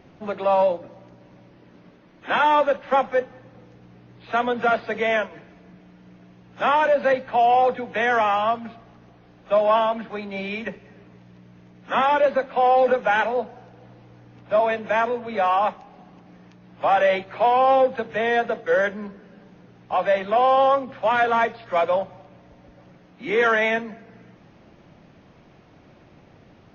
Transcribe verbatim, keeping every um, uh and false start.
the globe. Now the trumpet summons us again, not as a call to bear arms, though arms we need, not as a call to battle, though in battle we are, but a call to bear the burden of a long twilight struggle, year in,